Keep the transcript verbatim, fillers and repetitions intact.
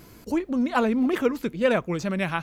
อุ้ยมึงนี่อะไรมึงไม่เคยรู้สึกเหี้ยอะไรกับกูเลยใช่ไหมเนี่ยฮะ